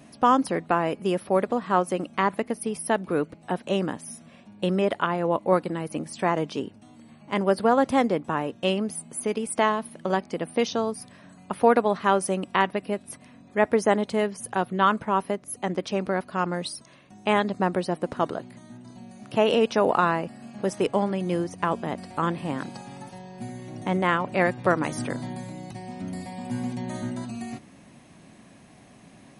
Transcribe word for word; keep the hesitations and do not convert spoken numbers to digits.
sponsored by the Affordable Housing Advocacy Subgroup of AMOS, a Mid-Iowa organizing strategy, and was well attended by Ames city staff, elected officials, affordable housing advocates, representatives of nonprofits and the Chamber of Commerce, and members of the public. K H O I was the only news outlet on hand. And now, Eric Burmeister.